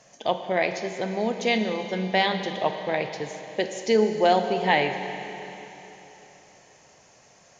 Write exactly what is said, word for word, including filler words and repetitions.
operators are more general than bounded operators, but still well behaved.